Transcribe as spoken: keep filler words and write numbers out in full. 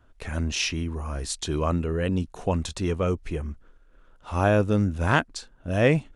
Can she rise to under any quantity of opium? Higher than that, eh?"